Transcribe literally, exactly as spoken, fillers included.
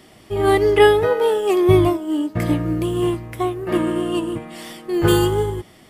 ஒன்றுமே இல்லை கண்ணே கண்ணே நீ